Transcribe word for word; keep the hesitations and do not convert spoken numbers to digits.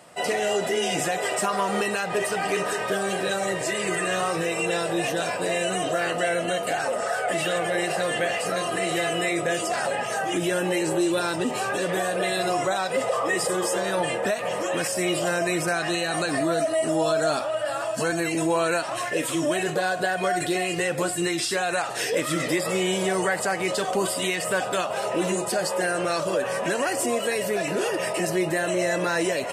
Tell D's every time I'm in that bitch up again. Don't tell G's now I'm hanging out these shop and right around the collar. It's already so back to the young niggas that challenge. We young niggas be robbing, the bad man no robbing. They still say I'm back. My scenes now niggas out there, I'm like, what, what up? Running what up? If you win about that murder game, then bustin' they shut up. If you diss me in your racks, I get your pussy ass stuck up. When you touch down my hood, now my team ain't good. Kiss me down me and my yay.